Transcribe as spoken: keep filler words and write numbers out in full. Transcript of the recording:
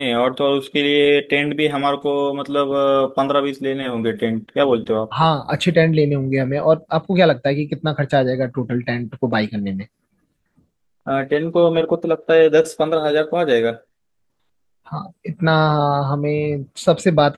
नहीं, और तो और उसके लिए टेंट भी हमारे को मतलब पंद्रह बीस लेने होंगे टेंट, क्या बोलते हो आप? हाँ, अच्छे टेंट लेने होंगे हमें। और आपको क्या लगता है कि कितना खर्चा आ जाएगा टोटल टेंट को बाई करने में? टेंट को मेरे को तो लगता है दस पंद्रह हजार को आ जाएगा। हाँ, इतना हमें सबसे बात